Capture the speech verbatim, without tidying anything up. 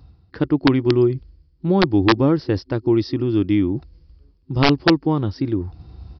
পৰীক্ষাটো কৰিবলৈ মই বহুবাৰ চেষ্টা কৰিছিলোঁ যদিও ভাল ফল পোৱা নাছিলোঁ।